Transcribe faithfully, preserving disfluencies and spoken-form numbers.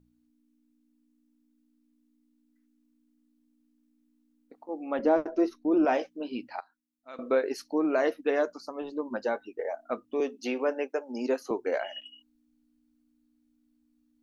देखो, मजा तो स्कूल लाइफ में ही था। अब स्कूल लाइफ गया तो समझ लो मजा भी गया। अब तो जीवन एकदम नीरस हो गया है।